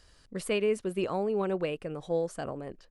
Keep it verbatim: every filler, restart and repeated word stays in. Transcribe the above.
Mercedes was the only one awake in the whole settlement.